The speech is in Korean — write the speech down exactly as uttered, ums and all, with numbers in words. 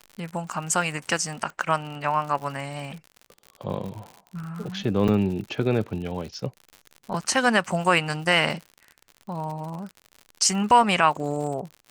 일본 감성이 느껴지는 딱 그런 영화인가 보네. 어, 아, 혹시 너는 최근에 본 영화 있어? 어, 최근에 본 거 있는데, 어, 진범이라고